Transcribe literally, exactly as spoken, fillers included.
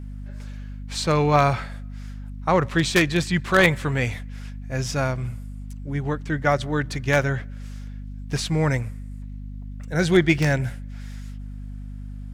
So uh, I would appreciate just you praying for me as um, we work through God's Word together this morning. And as we begin,